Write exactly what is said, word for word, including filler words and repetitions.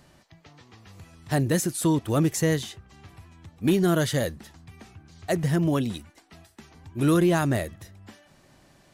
هندسة صوت ومكساج مينا رشاد، أدهم وليد، جلوريا عماد.